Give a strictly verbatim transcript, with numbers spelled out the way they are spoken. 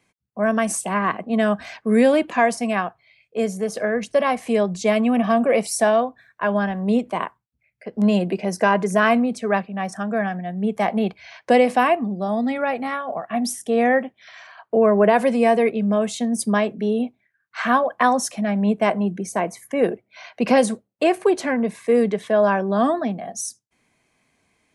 Or am I sad? You know, really parsing out, is this urge that I feel genuine hunger? If so, I want to meet that need because God designed me to recognize hunger and I'm going to meet that need. But if I'm lonely right now, or I'm scared, or whatever the other emotions might be, how else can I meet that need besides food? Because if we turn to food to fill our loneliness,